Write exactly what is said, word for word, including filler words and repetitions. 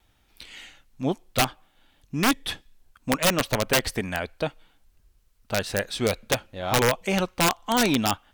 Mutta nyt mun ennustava tekstinnäyttö, tai se syöttö, Jaa. haluaa ehdottaa aina